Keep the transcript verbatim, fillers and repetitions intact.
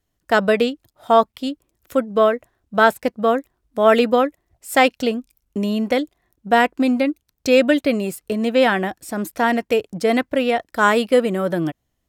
Kabaddi, hockey, football, basketball, volleyball, cycling, നീന്തൽ, badminton, table tennis എന്നിവയാണ് സംസ്ഥാനത്തെ ജനപ്രിയ കായിക വിനോദങ്ങൾ.